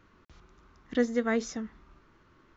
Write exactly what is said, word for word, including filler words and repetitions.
раздевайся